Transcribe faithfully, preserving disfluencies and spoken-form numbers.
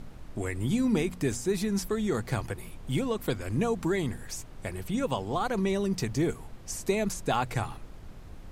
When you make decisions for your company, you look for the no-brainers. And if you have a lot of mailing to do, Stamps dot com